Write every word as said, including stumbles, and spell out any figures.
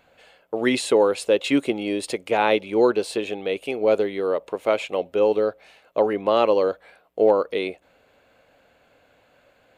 resource that you can use to guide your decision making, whether you're a professional builder, a remodeler, or a